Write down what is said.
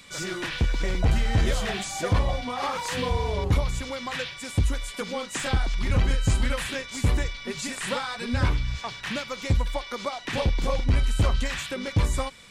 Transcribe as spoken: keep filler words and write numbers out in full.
You can give you so much more. Caution when my lip just twitch to one side. We don't bitch, we don't snitch, we stick and just ride and out. Uh, never gave a fuck about po-po, niggas so gangsta, making some